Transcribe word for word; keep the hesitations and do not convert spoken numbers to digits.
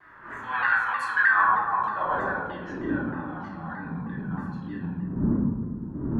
Mitarbeiter Gegenspieler schlagen und inhaftieren.